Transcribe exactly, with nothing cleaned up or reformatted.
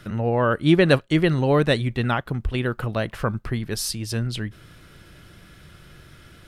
lore, even if, even lore that you did not complete or collect from previous seasons or